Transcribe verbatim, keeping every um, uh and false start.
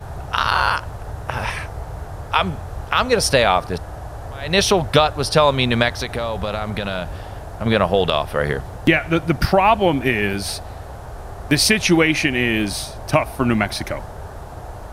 Ah, I'm I'm gonna stay off this. My initial gut was telling me New Mexico, but I'm gonna I'm gonna hold off right here. Yeah, the the problem is the situation is tough for New Mexico.